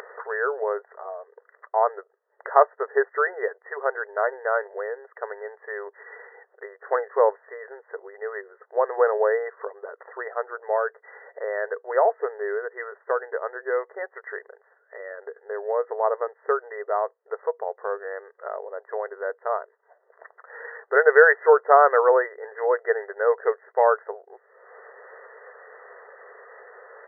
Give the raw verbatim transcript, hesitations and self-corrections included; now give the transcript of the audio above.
career was um, on the cusp of history. He had two hundred ninety-nine wins coming into the twenty twelve season, so we knew he was one win away from that three hundred mark, and we also knew that he was starting to undergo cancer treatments, and there was a lot of uncertainty about the football program uh, when I joined at that time. But in a very short time, I really enjoyed getting to know Coach Sparks.